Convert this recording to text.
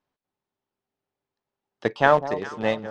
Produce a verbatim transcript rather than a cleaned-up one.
The county is named